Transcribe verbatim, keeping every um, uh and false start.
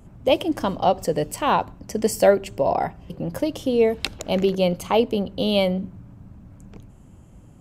they can come up to the top to the search bar. You can click here and begin typing in